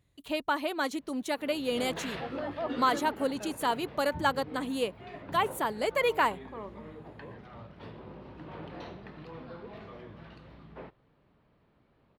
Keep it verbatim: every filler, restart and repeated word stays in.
ही खेप आहे माझी तुमच्याकडे येण्याची. माझ्या खोलीची चावी परत लागत नाहीये. काय चाललंय तरी काय?